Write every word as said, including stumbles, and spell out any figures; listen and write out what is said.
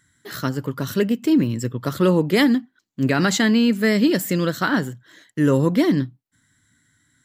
לך זה כל כך לגיטימי, זה כל כך לא הוגן, גם מה שאני והיא עשינו לך אז, לא הוגן.